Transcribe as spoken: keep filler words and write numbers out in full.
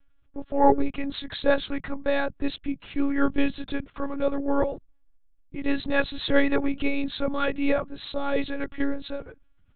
Before we can successfully combat this peculiar visitant from another world, it is necessary that we gain some idea of the size and appearance of it.